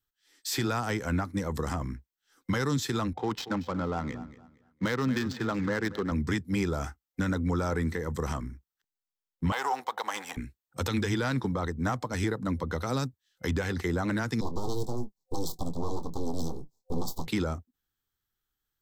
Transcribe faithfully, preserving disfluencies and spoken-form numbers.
Sila ay anak ni Abraham. Mayroon silang coach ng panalangin. Mayroon din silang merito ng Brit Mila na nagmula rin kay Abraham. Mayroong pagkamahinhin. At ang dahilan kung bakit napakahirap ng pagkakalat ay dahil kailangan nating kila